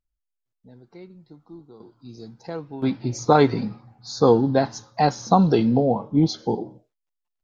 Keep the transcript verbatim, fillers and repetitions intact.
Navigating to Google isn't terribly exciting, so let's add something more useful.